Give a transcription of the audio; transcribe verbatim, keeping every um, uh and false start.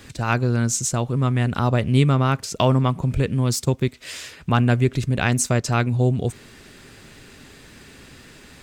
Tage, sondern es ist auch immer mehr ein Arbeitnehmermarkt, das ist auch nochmal ein komplett neues Topic, man da wirklich mit ein, zwei Tagen Homeoffice